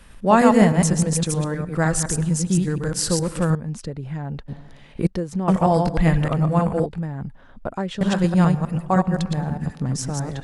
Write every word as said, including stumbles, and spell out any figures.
"Why then," says Mister Lorry, grasping his eager but so firm and steady hand, "it does not all depend on one old man, but I shall have a young and ardent man at my side."